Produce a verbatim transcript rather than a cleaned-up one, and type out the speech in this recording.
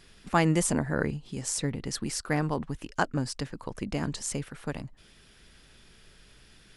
"Find this in a hurry," he asserted as we scrambled with the utmost difficulty down to safer footing.